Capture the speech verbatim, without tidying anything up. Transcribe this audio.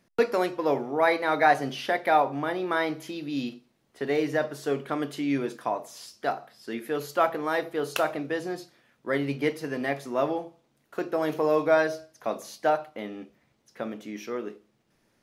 Click the link below right now, guys, and check out Money Mind T V. Today's episode coming to you is called Stuck. So you feel stuck in life, feel stuck in business, ready to get to the next level? Click the link below, guys. It's called Stuck, and it's coming to you shortly.